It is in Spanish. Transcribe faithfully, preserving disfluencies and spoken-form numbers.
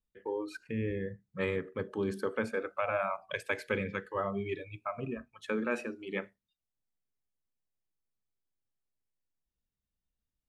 que me, me pudiste ofrecer para esta experiencia que voy a vivir en mi familia. Muchas gracias, Miriam.